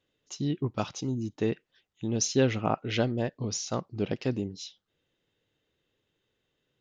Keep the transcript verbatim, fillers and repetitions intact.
Si ou par timidité, il ne siégera jamais au sein de l'Académie.